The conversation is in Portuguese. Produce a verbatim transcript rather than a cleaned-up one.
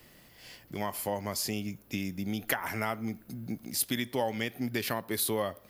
de uma forma assim, de, de me encarnar espiritualmente, me deixar uma pessoa